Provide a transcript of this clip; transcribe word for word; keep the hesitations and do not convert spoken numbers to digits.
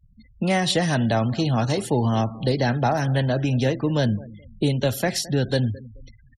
Nga sẽ hành động khi họ thấy phù hợp để đảm bảo an ninh ở biên giới của mình, Interfax đưa tin.